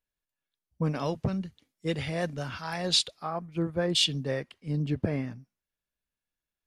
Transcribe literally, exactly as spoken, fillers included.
When opened, it had the highest observation deck in Japan.